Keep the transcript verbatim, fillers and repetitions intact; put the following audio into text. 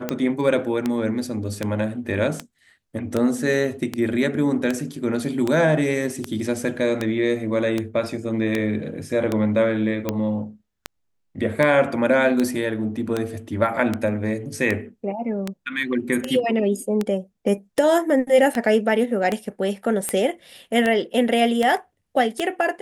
harto tiempo para poder moverme, son dos semanas enteras. Entonces, te querría preguntar si es que conoces lugares, si es que quizás cerca de donde vives igual hay espacios donde sea recomendable como viajar, tomar algo, si hay algún tipo de festival, tal vez, no sé, Claro. dame cualquier Sí, tipo. bueno, Vicente, de todas maneras acá hay varios lugares que puedes conocer. En, real- en realidad, cualquier parte